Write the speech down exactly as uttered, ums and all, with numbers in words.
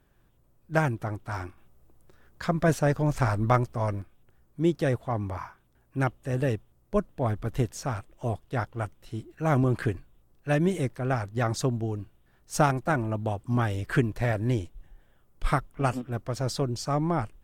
ด้านต่างๆคำปราศัยของศาลบางตอนมีใจความว่านับแต่ได้ปลดปล่อยประเทศชาติออกจากลัทธิล่าเมืองขึ้นและมีเอกราชอย่างสมบูรณ์สร้างตั้งระบอบใหม่ขึ้นแทนนี่พรรครัฐและประชาชนสามารถ